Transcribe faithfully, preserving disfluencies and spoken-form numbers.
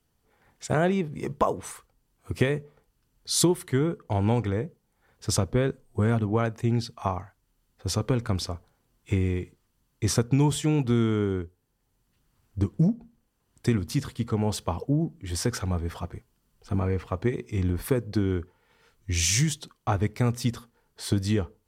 C'est un livre, il est pas ouf, ok? Sauf que en anglais, ça s'appelle Where the Wild Things Are. Ça s'appelle comme ça. Et, et cette notion de, de où, tu sais, le titre qui commence par où, je sais que ça m'avait frappé. Ça m'avait frappé. Et le fait de juste, avec un titre, se dire